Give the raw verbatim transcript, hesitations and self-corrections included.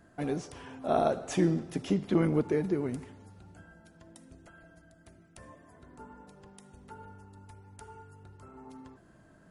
Is uh, to to keep doing what they're doing.